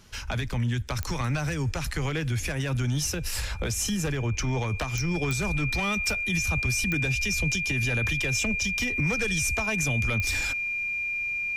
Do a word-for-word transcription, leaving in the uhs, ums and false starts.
avec en milieu de parcours un arrêt au parc relais de Ferrières-de-Nice. six allers-retours par jour aux heures de pointe. Il sera possible d'acheter son ticket via l'application Ticket Modalis par exemple.